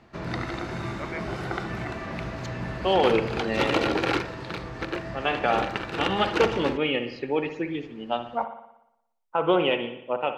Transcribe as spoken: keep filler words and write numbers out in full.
そうですね。まあ、なんか、あんま一つの分野に絞りすぎずに、なんか、他分野にわた